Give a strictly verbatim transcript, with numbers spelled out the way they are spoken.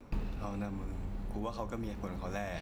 เอาหน้ามึงกูว่าเขาก็มีเหตุผลเขาแหละ